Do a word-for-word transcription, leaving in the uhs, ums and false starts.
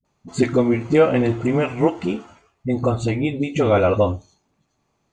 Se convirtió en el primer rookie en conseguir dicho galardón.